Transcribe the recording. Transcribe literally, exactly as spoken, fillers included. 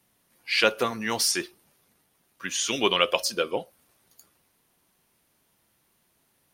Châtain nuancé, plus sombre dans la partie d'avant.